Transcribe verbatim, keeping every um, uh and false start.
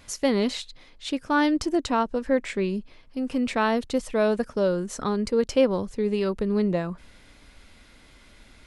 Finished, she climbed to the top of her tree and contrived to throw the clothes onto a table through the open window.